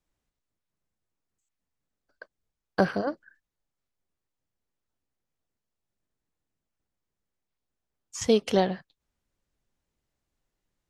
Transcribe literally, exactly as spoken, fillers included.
Ajá, sí, claro.